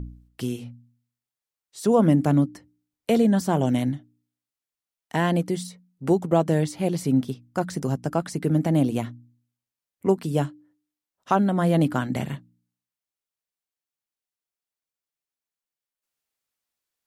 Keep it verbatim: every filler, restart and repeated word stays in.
Suomentanut Elina Salonen. Äänitys Book Brothers Helsinki kaksituhattakaksikymmentäneljä. Lukija Hanna-Maija Nikander.